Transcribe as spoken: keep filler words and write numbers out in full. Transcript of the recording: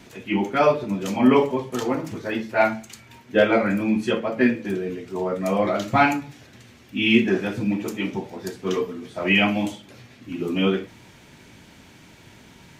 equivocados, se nos llamó locos, pero bueno, pues ahí está ya la renuncia patente del exgobernador al P A N, y desde hace mucho tiempo pues esto lo, lo sabíamos y los medios de